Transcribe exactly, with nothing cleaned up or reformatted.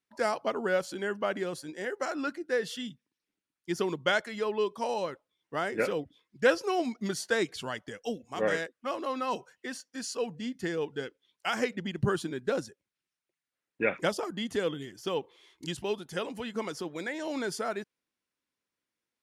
out by the refs and everybody else, and everybody look at that sheet. It's on the back of your little card, right? Yep. So there's no mistakes right there. Oh, my right. bad. No, no, no. It's it's so detailed that I hate to be the person that does it. Yeah. That's how detailed it is. So you're supposed to tell them before you come in. So when they on that side, it's